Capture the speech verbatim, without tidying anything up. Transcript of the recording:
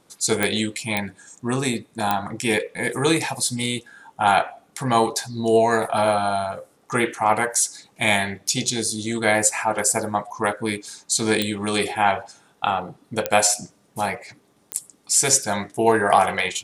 so that you can really um, get, it really helps me uh, promote more uh, great products and teaches you guys how to set them up correctly so that you really have um, the best like system for your automation.